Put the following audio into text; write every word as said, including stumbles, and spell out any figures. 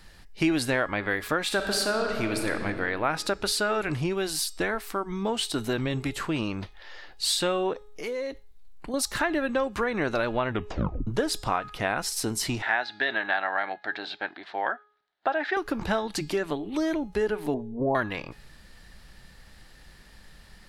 He was there at my very first episode, he was there at my very last episode, and he was there for most of them in between. So it was kind of a no-brainer that I wanted to put this podcast, since he has been a NaNoWriMo participant before. But I feel compelled to give a little bit of a warning.